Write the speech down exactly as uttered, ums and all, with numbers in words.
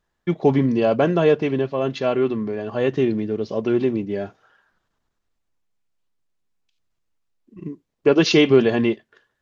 Büyük hobimdi ya. Ben de hayat evine falan çağırıyordum böyle. Yani hayat evi miydi orası? Adı öyle miydi ya? Ya da şey böyle hani